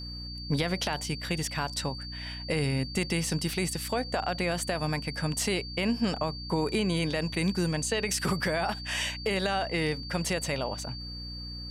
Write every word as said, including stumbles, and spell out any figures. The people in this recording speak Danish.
Jeg vil klar til kritisk hard talk. Det er det, som de fleste frygter, og det er også der, hvor man kan komme til enten at gå ind i en eller anden blindgyde, man slet ikke skulle gøre, eller komme til at tale over sig.